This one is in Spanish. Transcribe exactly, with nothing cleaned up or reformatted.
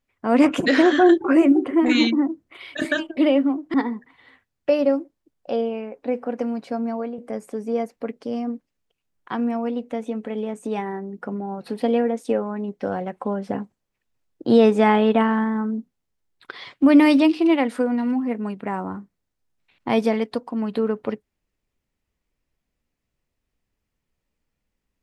Ahora que caigo en cuenta, Sí. sí creo. Pero eh, recordé mucho a mi abuelita estos días porque a mi abuelita siempre le hacían como su celebración y toda la cosa. Y ella era, bueno, ella en general fue una mujer muy brava. A ella le tocó muy duro porque